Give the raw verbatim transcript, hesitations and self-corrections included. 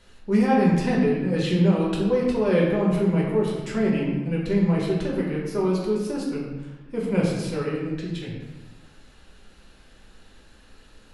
We had intended, as you know, to wait till I had gone through my course of training and obtained my certificate so as to assist him, if necessary, in teaching.